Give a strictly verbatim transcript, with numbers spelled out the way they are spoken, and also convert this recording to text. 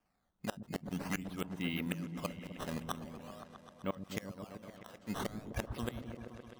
Agrees with the Minnesota, North Carolina, Pennsylvania.